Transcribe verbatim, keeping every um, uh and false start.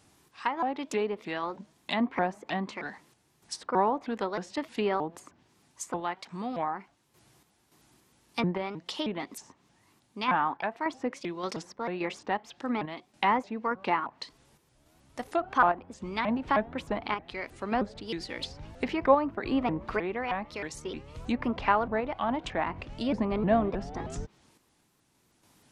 Highlight a data field and press Enter. Scroll through the list of fields, select More, and then Cadence. Now F R sixty will display your steps per minute as you work out. The Footpod is ninety-five percent accurate for most users. If you're going for even greater accuracy, you can calibrate it on a track using a known distance.